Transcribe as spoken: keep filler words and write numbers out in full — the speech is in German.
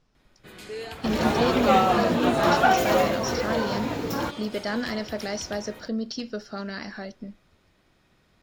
In Vertretung der Artenzahl in Australien bliebe dann eine vergleichsweise primitive Fauna erhalten.